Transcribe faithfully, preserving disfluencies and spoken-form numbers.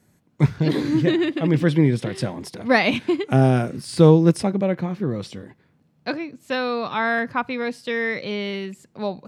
yeah. I mean, first we need to start selling stuff. Right. uh, so let's talk about our coffee roaster. Okay, so our coffee roaster is, well,